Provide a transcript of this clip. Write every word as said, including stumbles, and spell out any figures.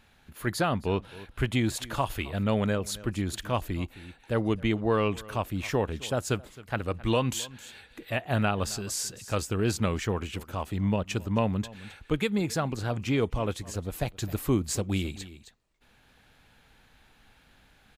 for example, produced coffee and no one else produced coffee, there would be a world coffee shortage. That's a kind of a blunt analysis because there is no shortage of coffee much at the moment. But give me examples of how geopolitics have affected the foods that we eat.